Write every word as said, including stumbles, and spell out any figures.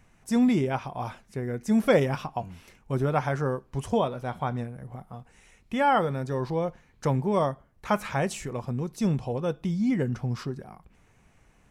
精力也好啊，这个经费也好，嗯、我觉得还是不错的，在画面这块啊。第二个呢，就是说整个它采取了很多镜头的第一人称视角，